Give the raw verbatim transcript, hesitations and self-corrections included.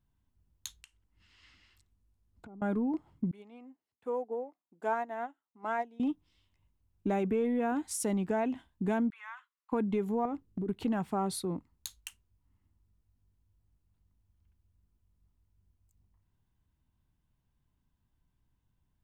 Kamaru, Benin, Togo, Ghana, Mali, Liberia, Senegal, Gambia, Cote d'Ivoire, Burkina Faso.